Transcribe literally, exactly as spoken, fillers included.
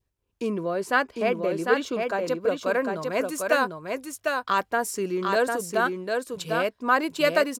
इनव्हॉयसांत हें डिलिव्हरी शुल्काचें प्रकरण नवेंच दिसता. आतां सिलिंडर सुद्दां झेत मारीत येता दिसता.